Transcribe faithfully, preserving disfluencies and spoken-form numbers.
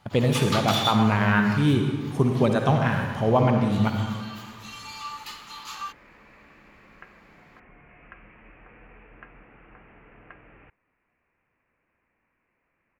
เป็นหนังสือระดับตำนานที่คุณควรจะต้องอ่านเพราะว่ามันดีมาก